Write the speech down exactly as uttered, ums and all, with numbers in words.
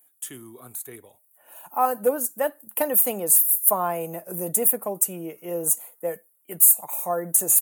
too unstable? Uh, those that kind of thing is fine. The difficulty is that it's hard to